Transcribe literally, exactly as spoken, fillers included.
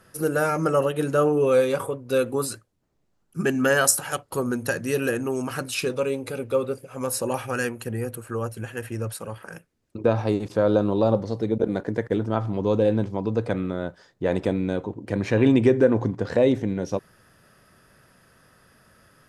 بإذن الله يعمل الراجل ده وياخد جزء من ما يستحق من تقدير، لأنه محدش يقدر ينكر جودة محمد صلاح ولا إمكانياته في الوقت اللي احنا فيه ده بصراحة يعني. ده حقيقي فعلا والله. انا اتبسطت جدا انك انت اتكلمت معايا في الموضوع ده، لان الموضوع ده كان يعني كان كان مشاغلني جدا، وكنت خايف ان